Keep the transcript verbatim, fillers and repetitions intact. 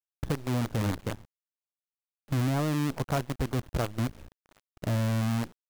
przed wyłączeniem się. Nie miałem okazji tego sprawdzić.